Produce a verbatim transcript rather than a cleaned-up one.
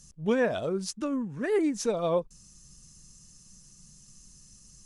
Where's the razor?